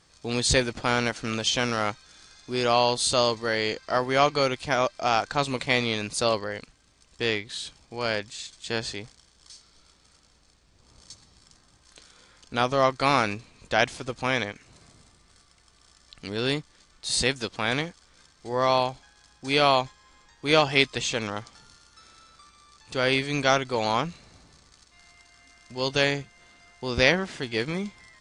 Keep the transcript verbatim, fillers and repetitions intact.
when we save the planet from the Shinra, we'd all celebrate, or we all go to Cal uh, Cosmo Canyon and celebrate. Biggs, Wedge, Jesse. Now they're all gone. Died for the planet. Really? To save the planet? We're all, we all, we all hate the Shinra. Do I even gotta go on? Will they, will they ever forgive me?